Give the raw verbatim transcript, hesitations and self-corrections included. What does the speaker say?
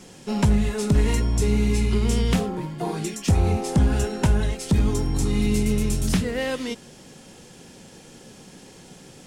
Will it be mm. before you treat her like your queen? Tell me.